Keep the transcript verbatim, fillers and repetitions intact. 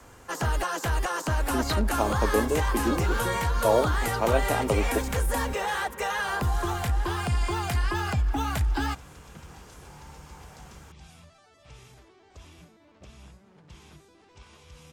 Die Swingkram-Verbände für Jugendliche, Frauen und zahlreiche andere Gruppen.